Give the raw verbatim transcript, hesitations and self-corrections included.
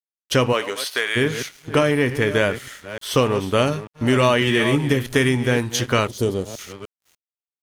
Çaba gösterir, gayret eder. Sonunda mürayilerin defterinden çıkartılır.